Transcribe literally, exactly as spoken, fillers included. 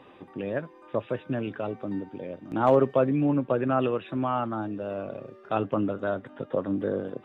Player, professional கால்பந்து player. நான் ஒரு பதிமூணு பதினாலு வருஷமா நான் இந்த கால்பந்தாட்டத்தை தொடர்ந்து